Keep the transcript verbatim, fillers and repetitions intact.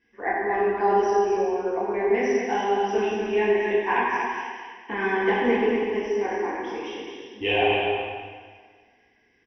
for everyone, regardless of your awareness of social media and its impacts. Uh, definitely a good place to start a conversation. Yeah.